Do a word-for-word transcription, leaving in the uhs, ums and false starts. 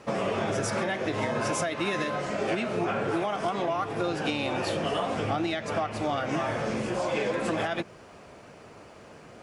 It's connected here. It's this idea that we, we want to unlock those games on the Xbox One from having